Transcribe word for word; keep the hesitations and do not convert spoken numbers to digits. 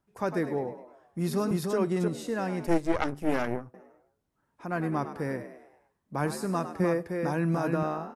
획화되고 위선적인 신앙이 되지 않기 위하여 하나님 앞에 말씀 앞에 날마다